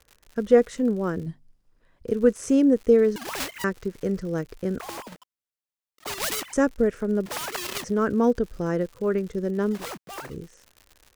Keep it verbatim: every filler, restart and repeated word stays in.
Objection one. It would seem that there is active intellect in separate from the bodies, not multiplied according to the number of bodies.